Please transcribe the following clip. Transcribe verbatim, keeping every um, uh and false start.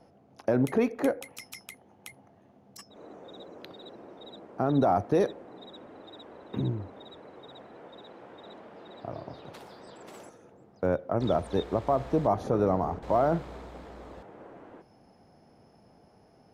Elm Creek, andate allora, eh, andate la parte bassa della mappa, eh